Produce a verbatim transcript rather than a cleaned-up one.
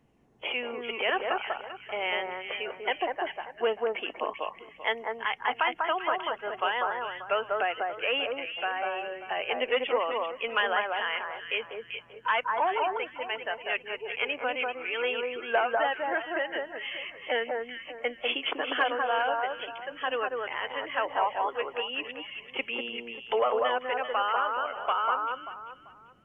to identify and to empathize with people. And, and I, I find so much of the violence, both by the state, by uh, individuals in my lifetime, is, I always think to myself, you know, did anybody really love that person and, and, and teach them how to love and teach them how to imagine how awful it would be to be blown up in a bomb or bombed?